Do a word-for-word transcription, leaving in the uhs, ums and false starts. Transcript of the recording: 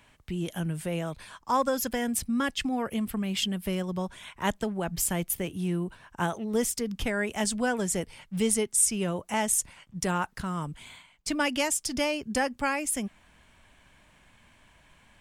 be unveiled. All those events, much more information available at the websites that you uh, listed, Carrie, as well as at visit cos dot com. To my guest today, Doug Price. And